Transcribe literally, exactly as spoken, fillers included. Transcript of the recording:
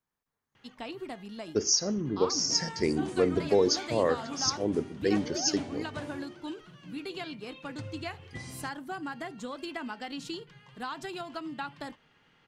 The sun was setting when the boy's heart sounded the danger signal. விடியல் ஏற்படுத்திய சர்வமத ஜோதிட மகரிஷி ராஜயோகம் டாக்டர்